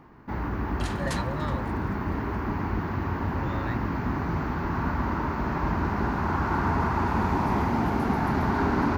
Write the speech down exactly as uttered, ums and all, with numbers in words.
Đây đúng không? Rồi.